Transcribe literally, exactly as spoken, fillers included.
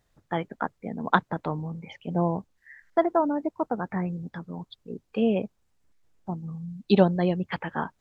ったりとかっていうのもあったと思うんですけど、それと同じことがタイにも多分起きていて、その、いろんな読み方が